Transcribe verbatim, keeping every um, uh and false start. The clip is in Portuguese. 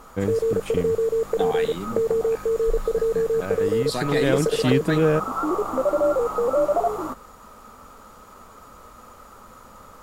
esse pro time. Não, aí não comparar. Aí se não ganhar um título é...